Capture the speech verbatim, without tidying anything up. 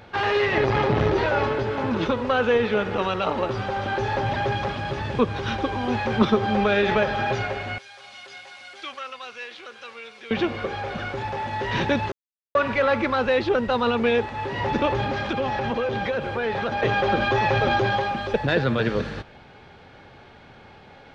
माझा यशवंत मला हवा. महेश भाई, तुम्हाला माझा यशवंत मिळून देऊ शकतो. फोन केला की माझा यशवंत मला मिळेल. तो फोन कर महेश भाई. नाही संभाजी भाऊ,